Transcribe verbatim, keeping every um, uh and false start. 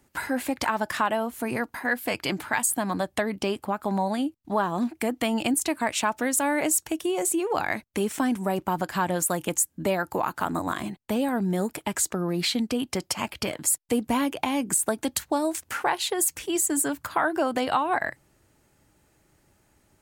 Perfect avocado for your perfect impress them on the third date guacamole? Well, good thing Instacart shoppers are as picky as you are. They find ripe avocados like it's their guac on the line. They are milk expiration date detectives. They bag eggs like the twelve precious pieces of cargo they are.